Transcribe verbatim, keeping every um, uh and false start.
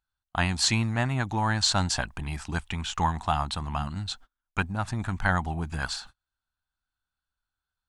I have seen many a glorious sunset beneath lifting storm clouds on the mountains, but nothing comparable with this.